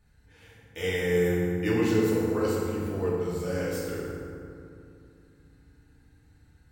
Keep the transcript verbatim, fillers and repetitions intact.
And it was just a recipe for a disaster.